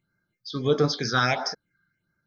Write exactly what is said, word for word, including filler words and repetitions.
So wird uns gesagt,